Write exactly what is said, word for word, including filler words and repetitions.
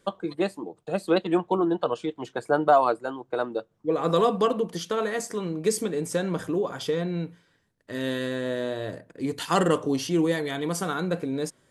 تنقي الجسم وتحس بقيه اليوم كله ان انت نشيط، مش كسلان بقى وهزلان والكلام ده. والعضلات برضو بتشتغل، اصلا جسم الانسان مخلوق عشان آه، يتحرك ويشيل ويعمل. يعني مثلا عندك الناس